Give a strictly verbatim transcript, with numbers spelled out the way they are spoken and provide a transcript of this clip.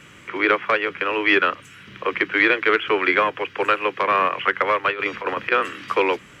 que hubiera fallo, que no lo hubiera, o que tuvieran que verse obligados a posponerlo para recabar mayor información, con lo